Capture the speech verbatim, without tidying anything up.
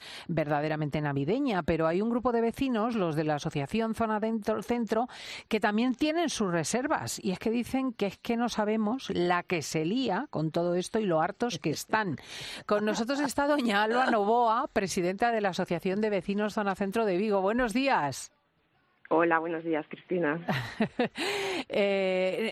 verdaderamente navideña, pero hay un grupo de vecinos, los de la asociación Zona Centro, que también tienen sus reservas, y es que dicen que es que no sabemos la que se lía con todo esto y lo hartos que están. Con nosotros está doña Alba Novoa, presidenta de la Asociación de Vecinos Zona Centro de Vigo. Buenos días. Hola, buenos días, Cristina. eh,